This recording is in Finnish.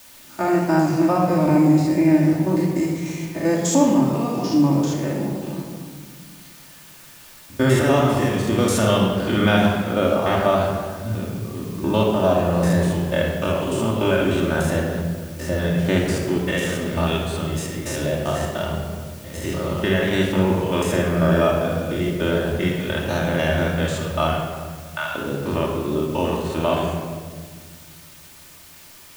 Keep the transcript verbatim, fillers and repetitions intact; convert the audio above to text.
Annetaan valtiovarainministeriön summa, loppusumma voisi vielä muuttua. Kyllä, tietysti voisi sanoa, että kyllä mä aika luottavainen sen suhteen, että loppusumma tulee pysymään sen, sen kehityspuitteissa, mikä hallitus on itselleen asettanut. Pidän kehityksen ulkopuolisen liittyen, liittyen tähän Venäjän hyökkäyssotaan puolustusvalmiuteen.